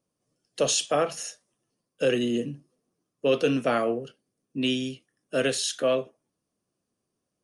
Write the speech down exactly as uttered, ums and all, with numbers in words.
Dosbarth, yr un, bod yn fawr, ni, yr ysgol.